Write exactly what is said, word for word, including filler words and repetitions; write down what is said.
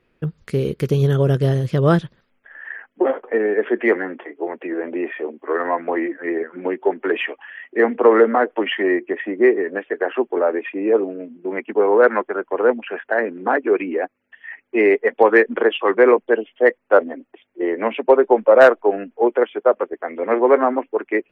que, que teñen agora que, que aboar. Bueno, eh, efectivamente, como ti ben dice, é un problema moi eh, moi complexo. É un problema pois eh, que sigue, neste caso, pola desidia dun, dun equipo de goberno que, recordemos, está en maioría eh, e pode resolvelo perfectamente. Eh, non se pode comparar con outras etapas de cando nos gobernamos porque